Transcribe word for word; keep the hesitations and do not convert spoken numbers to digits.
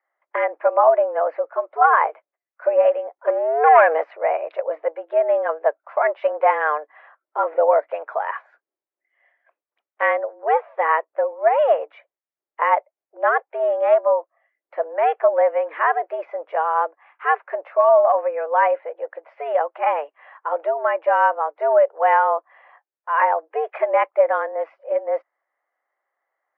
and promoting those who complied, creating enormous rage. It was the beginning of the crunching down of the working class. And with that, the rage at not being able to make a living, have a decent job, have control over your life, that you could see, okay, I'll do my job, I'll do it well, I'll be connected on this in this